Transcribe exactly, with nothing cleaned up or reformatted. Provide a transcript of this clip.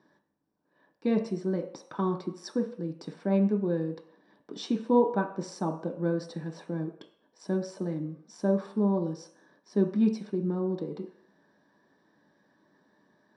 Gertie's lips parted swiftly to frame the word, but she fought back the sob that rose to her throat, so slim, so flawless, so beautifully moulded.